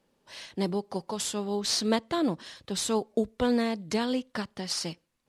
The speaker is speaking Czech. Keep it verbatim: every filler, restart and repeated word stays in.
nebo kokosovou smetanu. To jsou úplné delikatesy.